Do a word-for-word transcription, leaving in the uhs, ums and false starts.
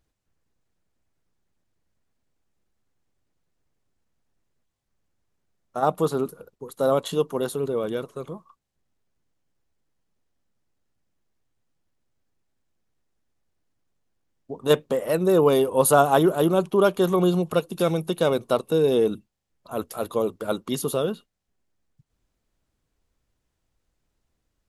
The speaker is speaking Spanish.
Ah, pues el, pues estará chido por eso el de Vallarta, ¿no? Depende, güey. O sea, hay, hay una altura que es lo mismo prácticamente que aventarte del, al, al, al al piso, ¿sabes?